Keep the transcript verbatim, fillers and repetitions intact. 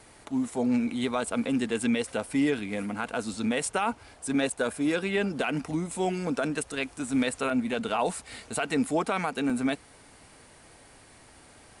Prüfungen jeweils am Ende der Semesterferien. Man hat also Semester, Semesterferien, dann Prüfungen und dann das direkte Semester dann wieder drauf. Das hat den Vorteil, man hat in den Semester